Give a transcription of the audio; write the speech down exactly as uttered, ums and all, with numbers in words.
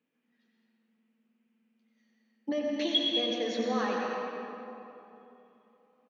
McPeak and his wife.